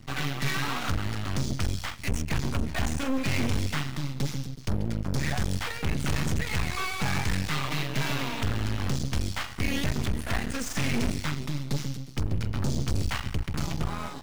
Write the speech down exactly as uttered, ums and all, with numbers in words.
It's got the best of me. Electric fantasy.